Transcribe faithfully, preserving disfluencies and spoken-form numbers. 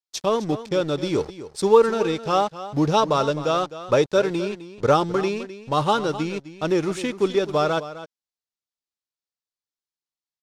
છ મુખ્ય નદીઓ સુવર્ણરેખા, બુઢાબાલંગા, બૈતરણી, બ્રાહ્મણી, મહાનદી અને ઋષિકુલ્ય દ્વારા